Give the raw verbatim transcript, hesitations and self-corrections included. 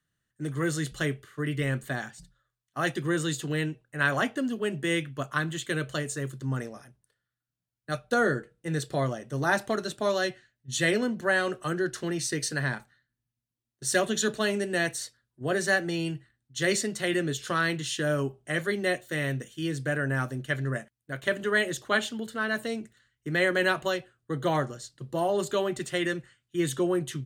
and the Grizzlies play pretty damn fast. I like the Grizzlies to win, and I like them to win big, but I'm just going to play it safe with the money line. Now, third in this parlay, the last part of this parlay, Jaylen Brown under twenty-six and a half. The Celtics are playing the Nets. What does that mean? Jason Tatum is trying to show every Net fan that he is better now than Kevin Durant. Now, Kevin Durant is questionable tonight, I think. He may or may not play. Regardless, the ball is going to Tatum. He is going to